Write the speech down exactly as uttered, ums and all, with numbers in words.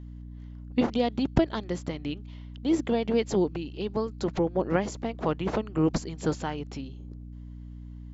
With their deepened understanding, these graduates would be able to promote respect for different groups in society.